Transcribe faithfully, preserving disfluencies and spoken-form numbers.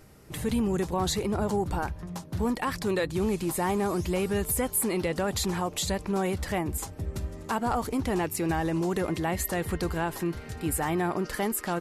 für die Modebranche in Europa. Rund achthundert junge Designer und Labels setzen in der deutschen Hauptstadt neue Trends. Aber auch internationale Mode- und Lifestyle-Fotografen, Designer und Trendscouts